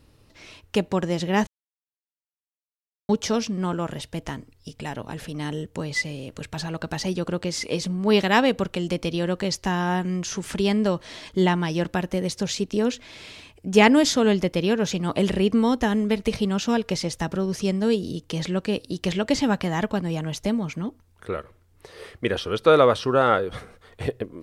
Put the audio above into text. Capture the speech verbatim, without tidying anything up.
que por desgracia muchos no lo respetan y claro, al final pues, eh, pues pasa lo que pasa y yo creo que es, es muy grave porque el deterioro que están sufriendo la mayor parte de estos sitios ya no es solo el deterioro, sino el ritmo tan vertiginoso al que se está produciendo y, y qué es lo que y qué es lo que se va a quedar cuando ya no estemos, ¿no? Claro. Mira, sobre esto de la basura,